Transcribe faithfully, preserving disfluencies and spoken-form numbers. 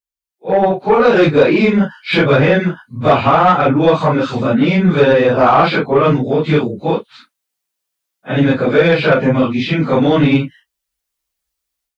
או כל הרגעים שבהם בהה על לוח המכוונים וראה שכל הנורות ירוקות? אני מקווה שאתם מרגישים כמוני